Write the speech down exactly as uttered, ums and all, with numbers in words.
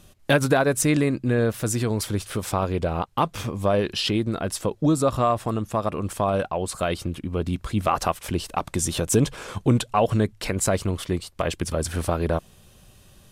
Also der A D A C lehnt eine Versicherungspflicht für Fahrräder ab, weil Schäden als Verursacher von einem Fahrradunfall ausreichend über die Privathaftpflicht abgesichert sind und auch eine Kennzeichnungspflicht beispielsweise für Fahrräder.